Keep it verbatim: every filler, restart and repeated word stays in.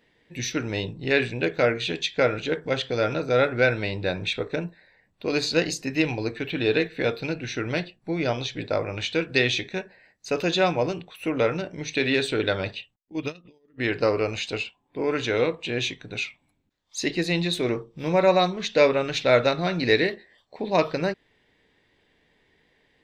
düşürmeyin. Yeryüzünde kargaşa çıkaracak, başkalarına zarar vermeyin denmiş bakın. Dolayısıyla istediğim malı kötüleyerek fiyatını düşürmek bu yanlış bir davranıştır. D şıkkı satacağı malın kusurlarını müşteriye söylemek. Bu da doğru bir davranıştır. Doğru cevap C şıkkıdır. sekizinci soru. Numaralanmış davranışlardan hangileri kul hakkına